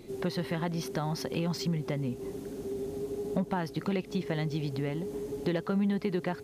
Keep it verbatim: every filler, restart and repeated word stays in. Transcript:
peut se faire à distance et en simultané. On passe du collectif à l'individuel, de la communauté de quartier